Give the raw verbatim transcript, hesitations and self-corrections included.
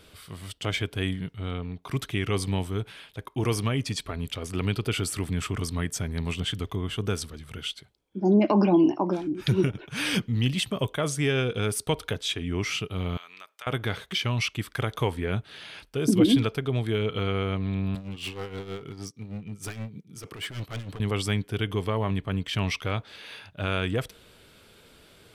w czasie tej um, krótkiej rozmowy tak urozmaicić pani czas. Dla mnie to też jest również urozmaicenie. Można się do kogoś odezwać wreszcie. Dla mnie ogromny, ogromny. Mieliśmy okazję spotkać się już na targach książki w Krakowie. To jest mhm. właśnie dlatego mówię, że zaprosiłem panią, ponieważ zaintrygowała mnie pani książka. Ja w